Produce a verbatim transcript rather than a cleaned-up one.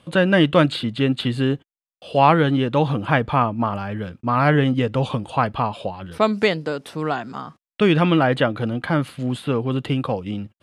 在那一段期间，其实华人也都很害怕马来人，马来人也都很害怕华人。分辨得出来吗？对于他们来讲，可能看肤色或是听口音